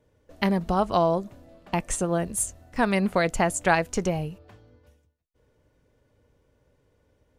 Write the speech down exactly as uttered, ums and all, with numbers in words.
And above all, excellence. Come in for a test drive today.